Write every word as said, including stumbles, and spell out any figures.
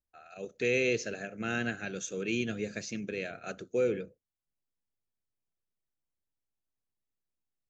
a ustedes, a las hermanas, a los sobrinos? ¿Viajas siempre a, a tu pueblo?